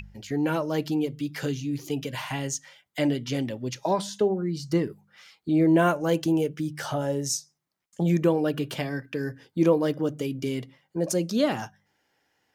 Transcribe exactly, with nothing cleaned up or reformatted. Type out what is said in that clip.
And you're not liking it because you think it has an agenda, which all stories do. You're not liking it because you don't like a character, you don't like what they did. And it's like, yeah,